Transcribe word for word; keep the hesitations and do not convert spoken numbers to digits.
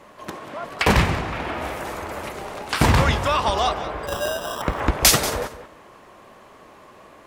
都已抓好了。